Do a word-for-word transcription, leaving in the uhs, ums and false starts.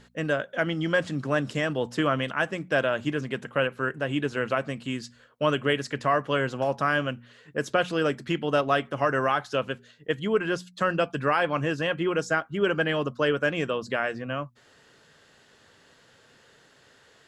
And uh, I mean, you mentioned Glenn Campbell too. I mean, I think that uh, he doesn't get the credit for that he deserves. I think he's one of the greatest guitar players of all time, and especially like the people that like the harder rock stuff. If if you would have just turned up the drive on his amp, he would have sound, he would have been able to play with any of those guys, you know.